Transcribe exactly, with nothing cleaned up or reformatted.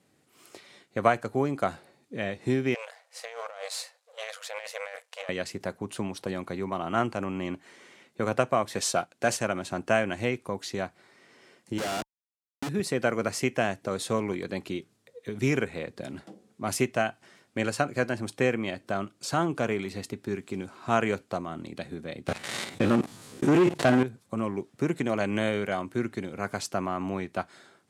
Ja vaikka kuinka hyvin seuraisi Jeesuksen esimerkkiä ja sitä kutsumusta, jonka Jumala on antanut, niin joka tapauksessa tässä elämässä on täynnä heikkouksia. Ja pyhyys ei tarkoita sitä, että olisi ollut jotenkin virheetön, vaan sitä, meillä käytetään sellaista termiä, että on sankarillisesti pyrkinyt harjoittamaan niitä hyveitä. Eli on yrittänyt, on ollut, pyrkinyt olemaan nöyrä, on pyrkinyt rakastamaan muita,